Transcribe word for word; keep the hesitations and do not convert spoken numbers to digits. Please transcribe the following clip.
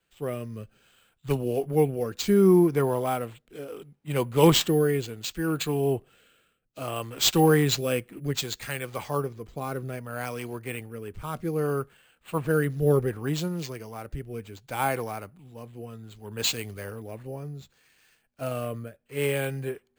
from the war, World War Two. There were a lot of, uh, you know, ghost stories and spiritual um, stories, like, which is kind of the heart of the plot of Nightmare Alley, were getting really popular for very morbid reasons. Like, a lot of people had just died. A lot of loved ones were missing their loved ones. Um, and